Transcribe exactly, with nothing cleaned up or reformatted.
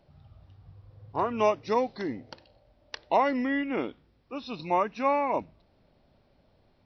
I'm not joking. I mean it. This is my job.